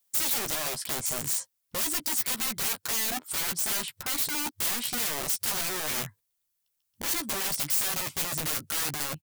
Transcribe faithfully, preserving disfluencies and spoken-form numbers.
Such as those cases. Visit discovery.com forward slash personal dash notes to learn more. One of the most exciting things about gardening